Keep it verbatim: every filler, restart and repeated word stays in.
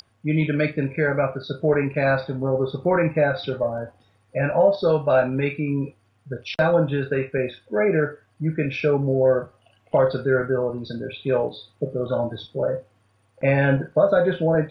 you need to make them care about the supporting cast and will the supporting cast survive. And also by making the challenges they face greater, you can show more parts of their abilities and their skills, put those on display. And plus, I just wanted